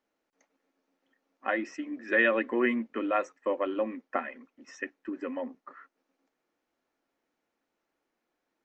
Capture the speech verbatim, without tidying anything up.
"I think they are going to last for a long time," he said to the monk.